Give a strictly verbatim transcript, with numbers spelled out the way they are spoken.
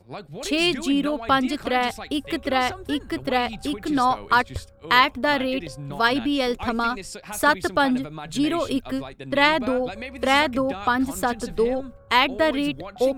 छे जीरो पंज त्रै इक त्रै इक त्रै इक नौ अट्ठ at the rate Y B L थमां सत्त पंज जीरो इक त्रै दो त्रै दो पंज सत्त दो ऐट द रेट